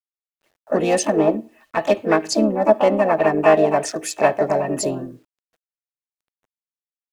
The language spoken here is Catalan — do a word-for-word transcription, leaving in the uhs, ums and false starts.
Curiosament, aquest màxim no depèn de la grandària del substrat o de l'enzim.